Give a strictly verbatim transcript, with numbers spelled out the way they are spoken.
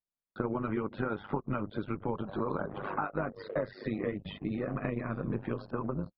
So one of your terse footnotes is reported to allege. Uh, that's S C H E M A, Adam, if you're still with us.